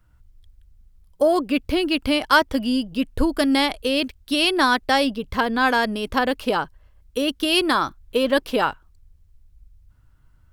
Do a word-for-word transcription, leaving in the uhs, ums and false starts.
ओह् गिट्ठें गिट्ठें हत्थ गी गिट्ठू कन्नै एह् केह् नांऽ ढाई गिट्ठा न्हाड़ा नेथा रक्खेआ एह् केह् नांऽ एह् रक्खेआ